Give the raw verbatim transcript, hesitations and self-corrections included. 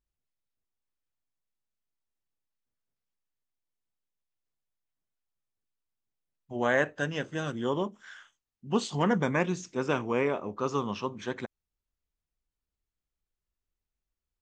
هوايات تانية فيها رياضة؟ بص، هو أنا بمارس كذا هواية أو كذا نشاط بشكل